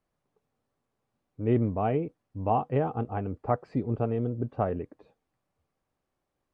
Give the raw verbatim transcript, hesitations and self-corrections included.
Nebenbei war er an einem Taxi-Unternehmen beteiligt.